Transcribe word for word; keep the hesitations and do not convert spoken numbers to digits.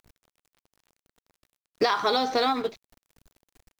لا خلاص طالما بت...